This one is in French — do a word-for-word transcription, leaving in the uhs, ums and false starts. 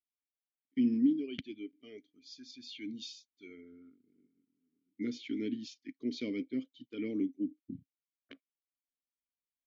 une minorité de peintres sécessionnistes, euh, nationalistes et conservateurs quitte alors le groupe.